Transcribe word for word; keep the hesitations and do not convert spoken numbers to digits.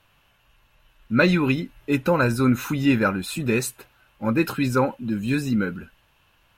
Mayuri étend la zone fouillée vers le sud-est en détruisant de vieux immeubles.